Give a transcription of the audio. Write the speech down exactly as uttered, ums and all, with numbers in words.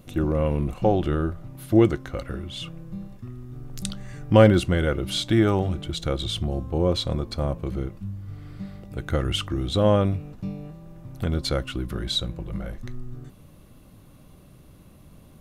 your own holder for the cutters. Mine is made out of steel. It just has a small boss on the top of it. The cutter screws on, and it's actually very simple to make.